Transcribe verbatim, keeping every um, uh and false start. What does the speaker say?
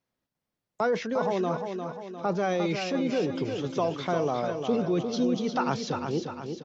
八月十六号呢，他在深圳主持召开了中国经济大省